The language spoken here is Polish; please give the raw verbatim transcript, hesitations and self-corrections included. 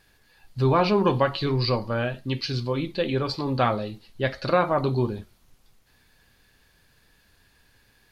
Wyłażą robaki różowe, nieprzyzwoite i rosną dalej, jak trawa do góry.